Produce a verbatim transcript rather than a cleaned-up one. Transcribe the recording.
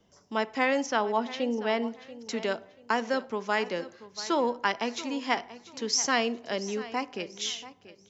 My parents are watching went to the other provider, so I actually had to sign a new package.